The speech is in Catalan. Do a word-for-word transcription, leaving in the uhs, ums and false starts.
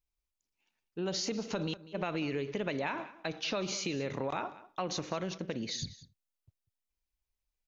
La seva família va viure i treballar a Choisy-le-Roi, als afores de París.